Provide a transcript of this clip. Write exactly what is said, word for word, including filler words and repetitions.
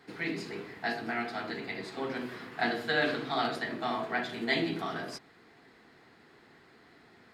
previously as the Maritime Dedicated Squadron, and a third of the pilots that embarked were actually Navy pilots.